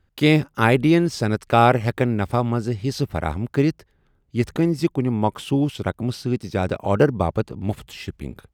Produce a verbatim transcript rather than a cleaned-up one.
کینٛہہ I D یَن صنعت کار ہٮ۪کَن نفع منٛز حصہٕ فراہم کٔرِتھ، یِتھ کٔنۍ زِ کُنہِ مخصوٗص رقمہٕ سۭتۍ زِیٛادٕ آرڈر باپتھ مُفت شپنگ۔